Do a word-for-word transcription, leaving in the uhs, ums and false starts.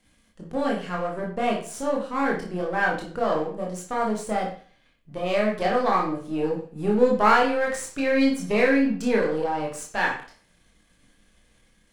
The boy, however, begged so hard to be allowed to go that his father said, "There, get along with you. You will buy your experience very dearly, I expect."